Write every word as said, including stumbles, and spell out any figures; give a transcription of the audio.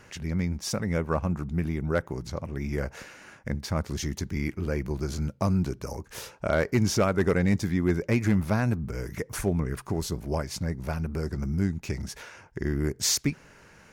Actually, I mean, selling over one hundred million records hardly uh, entitles you to be labelled as an underdog. Uh, inside, they got an interview with Adrian Vandenberg, formerly, of course, of Whitesnake, Vandenberg and the Moon Kings, who speak...